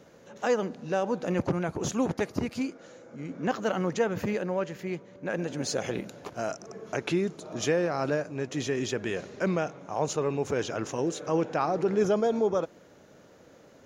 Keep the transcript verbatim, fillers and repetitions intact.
أيضا لابد أن يكون هناك أسلوب تكتيكي نقدر أن نجابه فيه أن نواجه فيه النجم الساحلي. أكيد جاي على نتيجة إيجابية، إما عنصر المفاجأة الفوز أو التعادل لزمان مباراة.